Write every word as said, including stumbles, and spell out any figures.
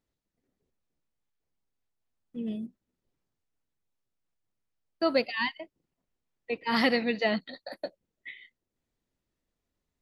हम्म। तो बेकार है। बेकार है फिर जाना।